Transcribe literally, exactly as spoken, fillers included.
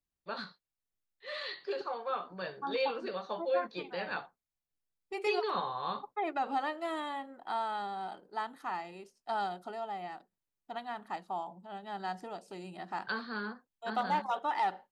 ว่าคือเขาแบบเหมือนลี่รู้สึกว่าเขาไม่ได้พูดอังกฤษได้แบบจริงๆแล้วจริงเหรอใช่แบบพนักงานเอ่อร้านขายเอ่อเขาเรียกว่าอะไรอ่ะพนักงานขายของพนักงานร้านสะดวกซื้ออย่างเงี้ยค่ะอ่าฮะเออตอนแรอ่าฮะกเราก็แอบ